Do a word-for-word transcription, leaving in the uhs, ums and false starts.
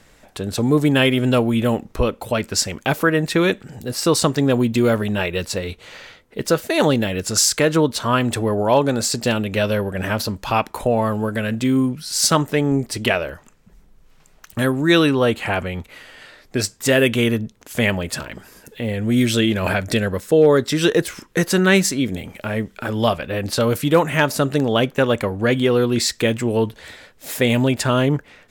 And so movie night, even though we don't put quite the same effort into it, it's still something that we do every night. It's a it's a family night. It's a scheduled time to where we're all going to sit down together. We're going to have some popcorn. We're going to do something together. I really like having this dedicated family time. And we usually, you know, have dinner before. It's usually it's it's a nice evening. I, I love it. And so if you don't have something like that, like a regularly scheduled family time,